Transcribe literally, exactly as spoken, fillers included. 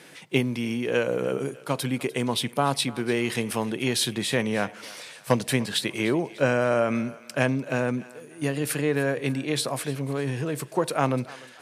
in die uh, katholieke emancipatiebeweging van de eerste decennia van de twintigste eeuw. Um, en um, jij refereerde in die eerste aflevering heel even kort aan een